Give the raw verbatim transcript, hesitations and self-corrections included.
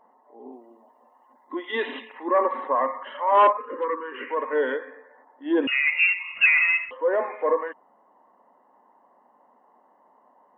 तो ये स्फुरण साक्षात परमेश्वर है, ये स्वयं परमेश्वर